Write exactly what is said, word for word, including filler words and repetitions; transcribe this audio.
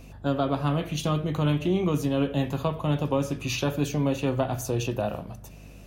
و به همه پیشنهاد میکنم که این گزینه رو انتخاب کنه تا باعث پیشرفتشون بشه و افزایش درآمد.